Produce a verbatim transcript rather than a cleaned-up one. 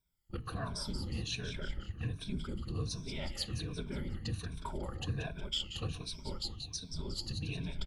The cross was measured, and a few good blows of the axe revealed a very different core to that which was supposed to be in it.